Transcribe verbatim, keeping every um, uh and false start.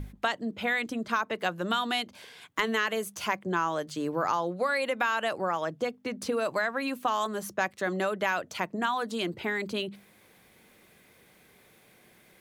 button parenting topic of the moment, and that is technology. We're all worried about it. We're all addicted to it. Wherever you fall on the spectrum, no doubt technology and parenting